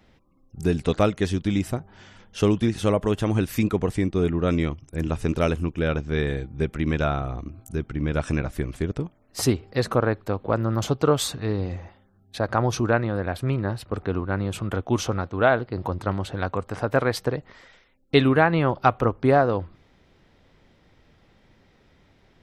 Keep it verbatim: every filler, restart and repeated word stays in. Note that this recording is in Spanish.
del total que se utiliza, solo, utiliza, solo aprovechamos el cinco por ciento del uranio en las centrales nucleares de, de, primera, de primera generación, ¿cierto? Sí, es correcto. Cuando nosotros eh, sacamos uranio de las minas, porque el uranio es un recurso natural que encontramos en la corteza terrestre, el uranio apropiado